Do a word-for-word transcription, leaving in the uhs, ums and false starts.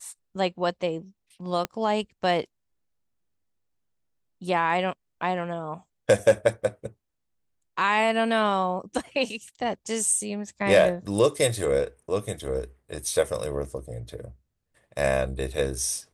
like what they look like, but yeah, I don't I don't know. I don't know. Like that just seems kind Yeah, of look into it. Look into it. It's definitely worth looking into. And it has